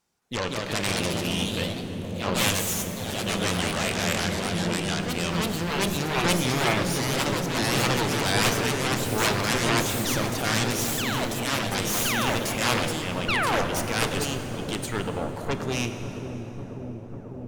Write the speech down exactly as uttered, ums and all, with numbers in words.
有这个能力，对，要不然要不然你来来来来难听。When you are sometimes I see the talent, like this guy just he gets rid of the ball quickly.